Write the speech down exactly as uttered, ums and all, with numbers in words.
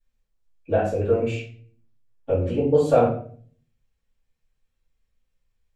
لا سابته ومشي. طب ما تيجي نبص على